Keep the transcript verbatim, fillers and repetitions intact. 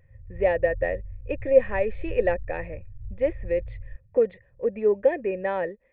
ਜ਼ਿਆਦਾਤਰ ਇੱਕ ਰਿਹਾਇਸ਼ੀ ਇਲਾਕਾ ਹੈ ਜਿਸ ਵਿੱਚ ਕੁਝ ਉਦਯੋਗਾਂ ਦੇ ਨਾਲ